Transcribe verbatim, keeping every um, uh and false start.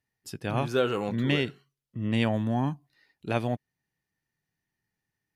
et cetera. L'usage avant tout. Mais ouais. néanmoins, l'avantage